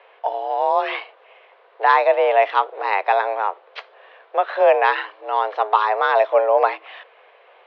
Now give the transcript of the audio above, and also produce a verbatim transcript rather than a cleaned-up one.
โอ้ยได้ก็ดีเลยครับแหมกำลังแบบเมื่อคืนนะนอนสบายมากเลยคุณรู้ไหม